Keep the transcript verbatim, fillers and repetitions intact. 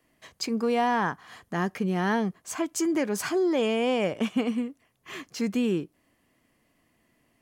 친구야, 나 그냥 살찐 대로 살래. 주디,